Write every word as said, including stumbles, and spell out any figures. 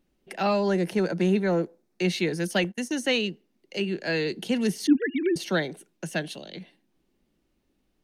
oh, like a kid with behavioral issues. It's like this is a a, a kid with superhuman strength, essentially.